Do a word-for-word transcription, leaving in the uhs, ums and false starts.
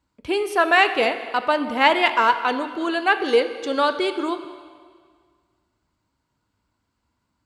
कठिन समयकेँ अपन धैर्य आ अनुकूलनक लेल चुनौतीक रूप